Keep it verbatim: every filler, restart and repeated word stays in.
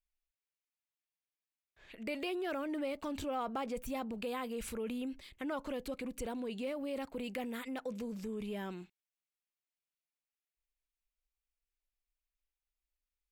Ndindi Nyoro niwe controller wa budget ya mbunge ya gĩbũrũri na no akoretwo akĩrutĩra mũingĩ wĩra kũringana na ũthuthuria.